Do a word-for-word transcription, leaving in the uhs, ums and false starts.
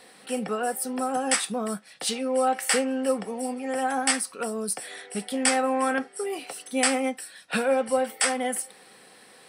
But so much more. She walks in the room, your lungs closed, make you never wanna breathe again. Her boyfriend is